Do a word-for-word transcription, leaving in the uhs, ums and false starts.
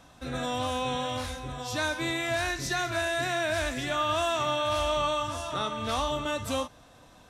شبیه شبه یا هم نام تو